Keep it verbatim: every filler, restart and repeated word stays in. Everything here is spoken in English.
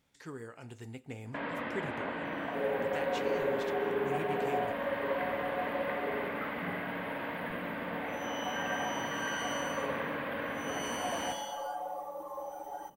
career under the nickname of Pretty Boy, but that changed when he became